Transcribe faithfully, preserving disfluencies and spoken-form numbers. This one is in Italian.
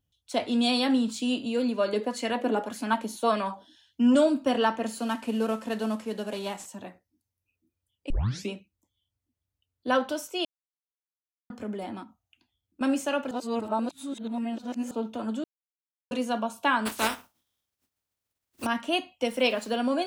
Cioè, i miei amici, io gli voglio piacere per la persona che sono, non per la persona che loro credono che io dovrei essere. E sì, l'autostima è un problema. Ma mi sarò presa sorda, su un momento sul tono giusto, risa abbastanza? Ma che te frega, cioè dal momento